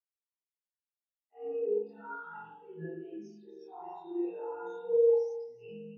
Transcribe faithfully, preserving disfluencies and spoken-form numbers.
And you will die in the midst of trying to realize your destiny.